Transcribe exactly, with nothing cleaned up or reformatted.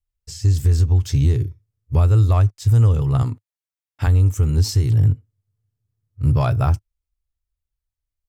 This is visible to you by the light of an oil lamp hanging from the ceiling, and by that